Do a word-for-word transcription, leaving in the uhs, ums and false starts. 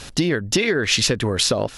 "Dear, dear," she said to herself,